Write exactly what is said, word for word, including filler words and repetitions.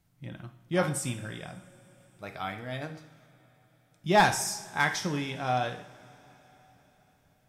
You know, you haven't seen her yet. Like Ayn Rand? Yes, actually, uh,